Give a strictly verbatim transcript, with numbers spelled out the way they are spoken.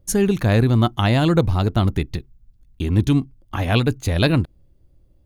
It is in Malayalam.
സൈഡിൽ കയറിവന്ന അയാളുടെ ഭാഗത്താണ് തെറ്റ്. എന്നിട്ടും അയാളുടെ ചെല കണ്ട്.